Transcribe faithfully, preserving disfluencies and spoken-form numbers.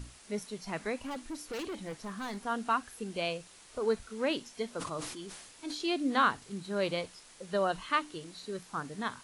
Mister Tebrick had persuaded her to hunt on Boxing Day, but with great difficulty, and she had not enjoyed it, though of hacking she was fond enough.